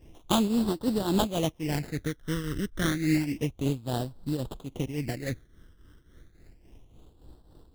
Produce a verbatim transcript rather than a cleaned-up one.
Annyihan ugye a megalakulások után nem öt évvel jött ki körülbelül.